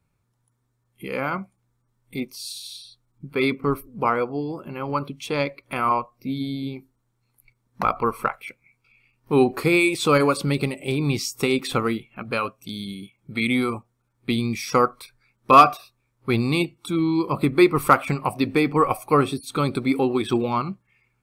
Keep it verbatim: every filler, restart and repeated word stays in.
yeah, it's vapor variable, and I want to check out the vapor fraction. Okay, so I was making a mistake, sorry about the video being short, but we need to, okay, vapor fraction of the vapor, of course it's going to be always one,